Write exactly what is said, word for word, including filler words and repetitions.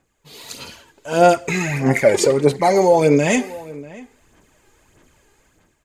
Uh, okay, so we'll just bung them all in there.